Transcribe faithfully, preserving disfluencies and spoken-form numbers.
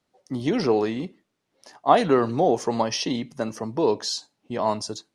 "Usually, I learn more from my sheep than from books," he answered.